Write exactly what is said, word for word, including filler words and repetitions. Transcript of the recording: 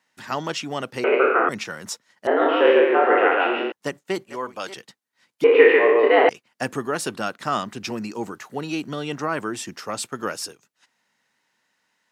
how much you want to pay for insurance, and they'll show you coverage options that fit your budget. Get your quote today at Progressive dot com to join the over twenty-eight million drivers who trust Progressive.